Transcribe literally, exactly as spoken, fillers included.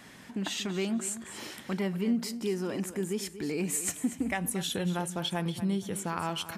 schwingst und der Wind dir so ins Gesicht bläst. Ganz so schön war es wahrscheinlich nicht. Es war arschkalt.